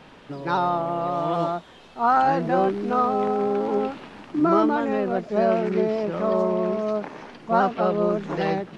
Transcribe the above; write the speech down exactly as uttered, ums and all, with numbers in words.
No, I don't know. Mama never told me so. Papa would let